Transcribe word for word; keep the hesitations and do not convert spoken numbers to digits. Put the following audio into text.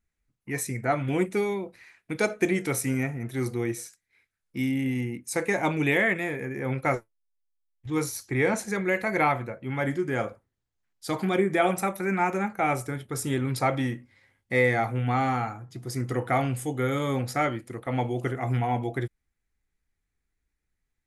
E assim, dá muito, muito atrito, assim, né, entre os dois. E só que a mulher, né, é um casal, duas crianças e a mulher tá grávida, e o marido dela. Só que o marido dela não sabe fazer nada na casa. Então, tipo assim, ele não sabe é, arrumar, tipo assim, trocar um fogão, sabe? Trocar uma boca, de- arrumar uma boca de